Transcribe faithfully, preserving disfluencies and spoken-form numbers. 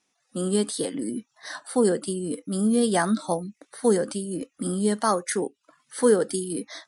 名曰铁驴；复有地狱，名曰羊童；复有地狱，名曰抱柱；复有地狱，